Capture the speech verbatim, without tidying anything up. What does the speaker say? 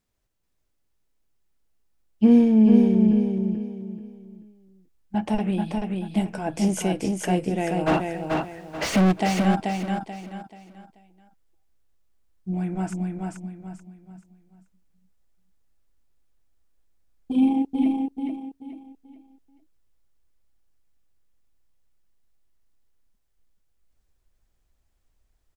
うーん。またび、なんか人生で一回ぐらいはしてみたいな、思います、思います、思います、思います。ね